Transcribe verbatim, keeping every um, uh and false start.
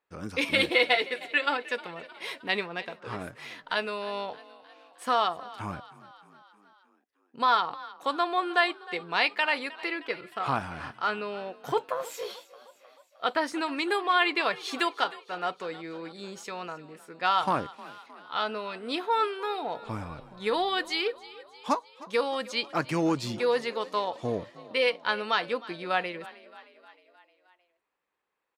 だね、さっきね。いやいやいや、それはちょっと待って、何もなかったです。はい、あのー、さあ、はい、まあこの問題って前から言ってるけどさ、はいはいはい、あのー、今年私の身の回りではひどかったなという印象なんですが、はい、あの日本の行事、は行事あ行事行事ごとで、あのまあよく言われる